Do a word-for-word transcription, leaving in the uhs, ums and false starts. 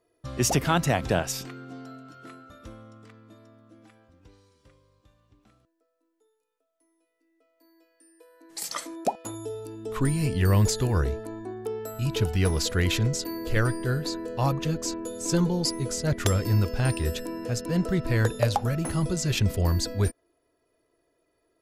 is to contact us. Create your own story. Each of the illustrations, characters, objects, symbols, et cetera in the package has been prepared as ready composition forms with